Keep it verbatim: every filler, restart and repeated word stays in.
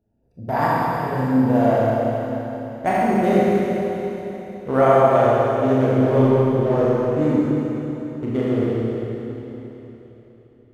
back in the back in the day, around uh, the end of World War Two, beginning